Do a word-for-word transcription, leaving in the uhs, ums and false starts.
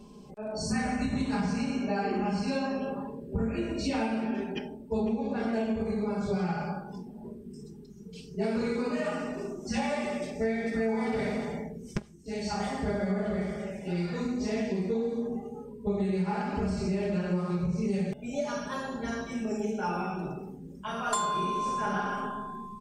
sertifikasi dari hasil perincian pemungutan dan penghitungan suara. Yang berikutnya C P P W P, C satu P P W P, yaitu C untuk pemilihan presiden dan wakil presiden. Ini akan makin menyita waktu, apalagi sekarang